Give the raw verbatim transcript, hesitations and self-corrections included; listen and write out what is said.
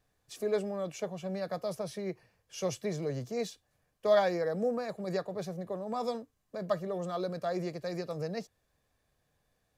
τις φίλες μου να τους έχω σε μια κατάσταση σωστής λογικής. Τώρα ηρεμούμε, έχουμε διακοπές εθνικών ομάδων. Δεν υπάρχει λόγος να λέμε τα ίδια και τα ίδια όταν δεν έχει.